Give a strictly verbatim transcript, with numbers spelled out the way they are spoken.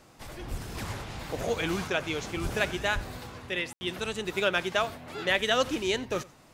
Ojo, el ultra, tío. Es que el ultra quita trescientos ochenta y cinco. Me ha quitado, me ha quitado quinientos.